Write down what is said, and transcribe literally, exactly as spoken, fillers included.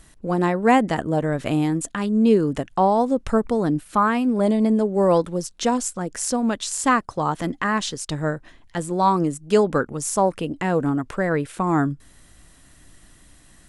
When I read that letter of Anne's, I knew that all the purple and fine linen in the world was just like so much sackcloth and ashes to her, as long as Gilbert was sulking out on a prairie farm.